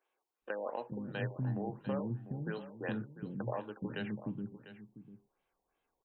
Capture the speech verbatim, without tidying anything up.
They are often made from water, real skin, and other traditional.